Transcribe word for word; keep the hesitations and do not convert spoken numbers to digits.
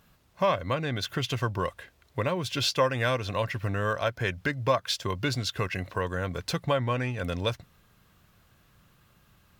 Hi, my name is Christopher Brook. When I was just starting out as an entrepreneur, I paid big bucks to a business coaching program that took my money and then left